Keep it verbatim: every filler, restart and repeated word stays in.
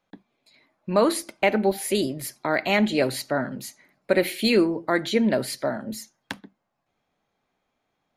Most edible seeds are angiosperms, but a few are gymnosperms.